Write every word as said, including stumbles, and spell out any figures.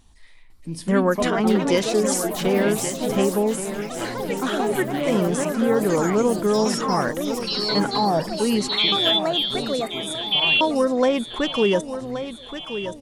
There were tiny dishes, chairs, tables, a hundred things dear to a little girl's heart, and all pleased her. All were laid quickly. All were laid quickly.